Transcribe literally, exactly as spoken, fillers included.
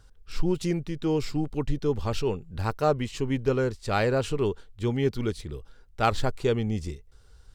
সুচিন্তিত সুপঠিত ভাষণ ঢাকা বিশ্ববিদ্যালয়ের চায়ের আসরও জমিয়ে তুলেছিল, তার সাক্ষী আমি নিজে